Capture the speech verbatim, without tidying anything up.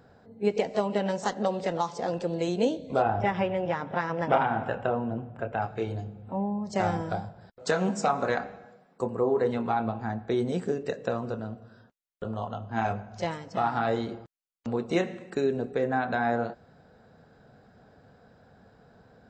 việc tiệt tông cho năng sạch đom cho lọt cho ăn chùm ní ní cha hay năng giả pram năng ba tiệt tông năng cà tà pi năng ô cha trắng xong rồi cùng ru để nhom bàn bằng hành pi ní cứ tiệt tông cho năng đừng lọt đằng hàm và hay mỗi tiết cứ nợ pena đài